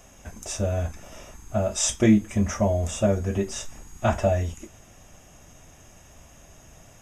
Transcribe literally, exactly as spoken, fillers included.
its uh, uh, speed control so that it's at a